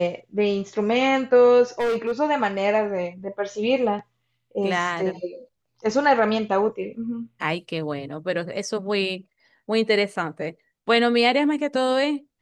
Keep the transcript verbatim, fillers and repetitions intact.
de instrumentos o incluso de maneras de, de percibirla. Claro. Este, es una herramienta útil. Ujú. Ay, qué bueno, pero eso es muy, muy interesante. Bueno, mi área más que todo es